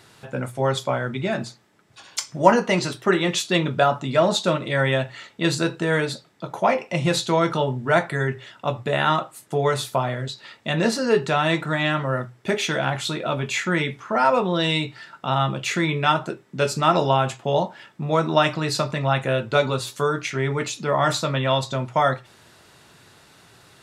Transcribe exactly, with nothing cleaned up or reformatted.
then a forest fire begins. One of the things that's pretty interesting about the Yellowstone area is that there is a quite a historical record about forest fires. And this is a diagram, or a picture actually, of a tree, probably um, a tree not that, that's not a lodgepole, more than likely something like a Douglas fir tree, which there are some in Yellowstone Park.